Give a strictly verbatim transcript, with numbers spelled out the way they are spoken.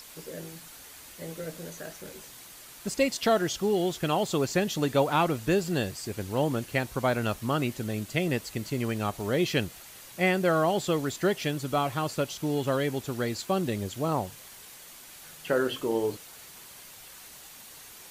in, in growth and assessments. The state's charter schools can also essentially go out of business if enrollment can't provide enough money to maintain its continuing operation. And there are also restrictions about how such schools are able to raise funding as well. Charter schools